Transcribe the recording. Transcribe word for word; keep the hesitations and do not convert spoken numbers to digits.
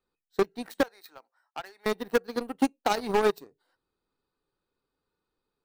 সেই টিক্সটা দিয়েছিলাম, আর এই মেয়েটির ক্ষেত্রে কিন্তু ঠিক তাই হয়েছে।